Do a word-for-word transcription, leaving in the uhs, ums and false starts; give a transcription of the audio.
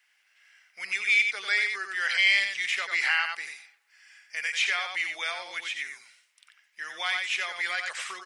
When you eat the labor of your hands, you shall be happy, and it shall be well with you. Your wife shall be like a fruit